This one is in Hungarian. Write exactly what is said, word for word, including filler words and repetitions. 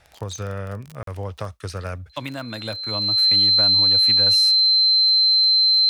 hoz voltak közelebb. Ami nem meglepő annak fényében, hogy a Fidesz